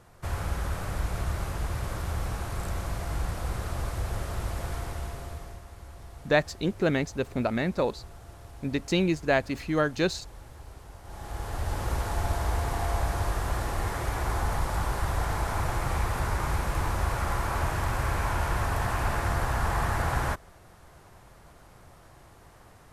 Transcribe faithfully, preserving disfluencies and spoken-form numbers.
that implements the fundamentals. The thing is that if you are just